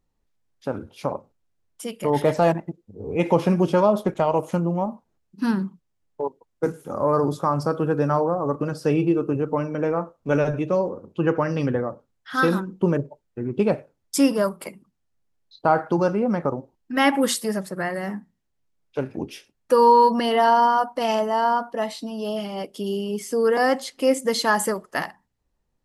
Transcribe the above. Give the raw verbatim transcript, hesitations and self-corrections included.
चल श्योर। ठीक है। तो कैसा है, एक क्वेश्चन पूछेगा, उसके चार ऑप्शन दूंगा। हम्म। तो फिर और उसका आंसर तुझे देना होगा। अगर तूने सही दी तो तुझे पॉइंट मिलेगा, गलत दी तो तुझे पॉइंट नहीं मिलेगा। हाँ हाँ। सेम तू मेरे को देगी, ठीक है। ठीक है, ओके। स्टार्ट तू कर रही है, मैं करूँ? मैं पूछती हूँ सबसे पहले। चल पूछ। तो मेरा पहला प्रश्न ये है कि सूरज किस दिशा से उगता है?